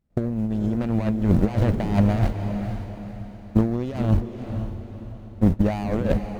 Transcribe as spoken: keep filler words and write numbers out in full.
พรุ่งนี้มันวันหยุดราชการนะรู้หรือยังหยุดยาวเลย